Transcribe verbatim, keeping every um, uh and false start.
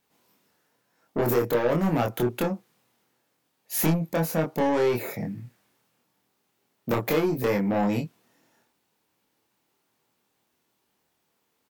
Ude to onuma tuto simpasa po eigen. Dokei de moi